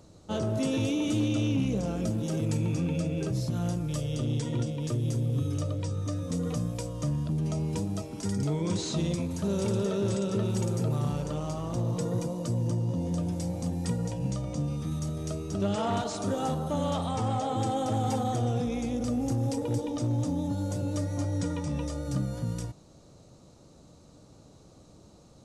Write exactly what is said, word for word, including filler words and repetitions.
Hati angin sani, musim kemarau, tak seberapa airmu,